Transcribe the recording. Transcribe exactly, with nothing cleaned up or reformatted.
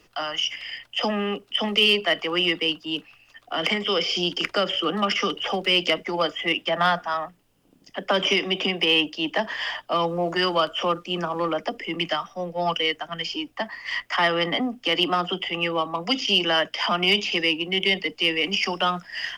呃从从的的这位预备的呃连做是给个数那么说筹备给就我去加拿大到去每天备给的呃我给我做的那路了的平米的香港的当然是的台湾人给的满足团友我们不记了长年前备的那段的这位你说当